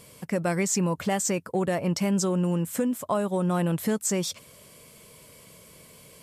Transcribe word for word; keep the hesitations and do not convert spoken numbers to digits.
Barissimo Classic oder Intenso nun fünf Euro neunundvierzig.